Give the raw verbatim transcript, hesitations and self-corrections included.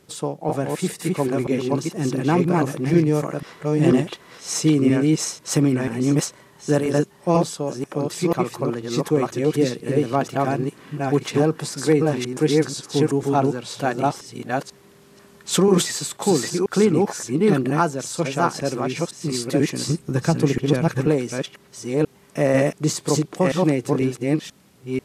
So over fifty congregations and a number of junior and senior seminaries. There is also the Pontifical College situated here in the Vatican, which helps greatly priests who do further studies. Through schools, clinics, and other social service institutions, the Catholic Church plays a disproportionately